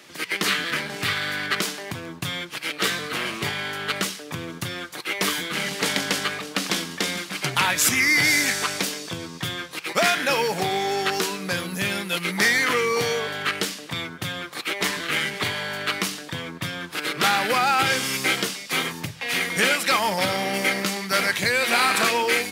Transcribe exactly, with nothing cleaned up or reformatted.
I see an old man in the mirror. My wife is gone, that the kids I told.